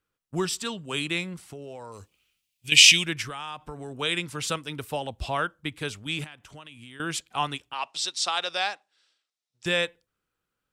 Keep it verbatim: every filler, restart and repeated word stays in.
we're still waiting for the shoe to drop, or we're waiting for something to fall apart because we had twenty years on the opposite side of that, that